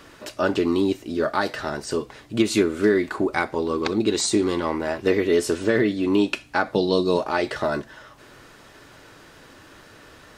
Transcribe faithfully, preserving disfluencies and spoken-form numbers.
underneath your icon, so it gives you a very cool Apple logo. Let me get a zoom in on that. There it is, a very unique Apple logo icon.